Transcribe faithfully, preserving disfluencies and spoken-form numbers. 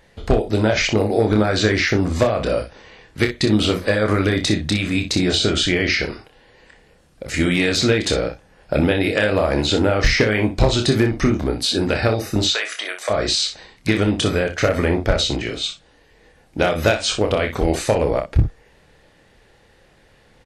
support the national organisation VADA, Victims of Air-Related D V T Association. A few years later, and many airlines are now showing positive improvements in the health and safety advice given to their travelling passengers. Now that's what I call follow-up.